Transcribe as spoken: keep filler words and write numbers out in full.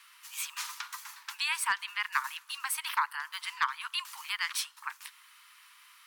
Via i saldi invernali in Basilicata dal due gennaio, in Puglia dal cinque.